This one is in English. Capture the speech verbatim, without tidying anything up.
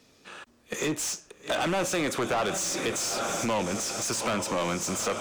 It's, I'm not saying it's without its its moments, suspense moments and stuff